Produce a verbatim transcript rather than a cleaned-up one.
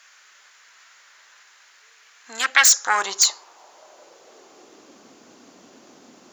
не поспорить